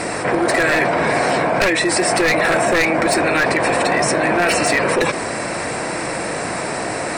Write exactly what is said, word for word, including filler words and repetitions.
would go, oh, she's just doing her thing, but in the nineteen fifties, you know, that's his uniform.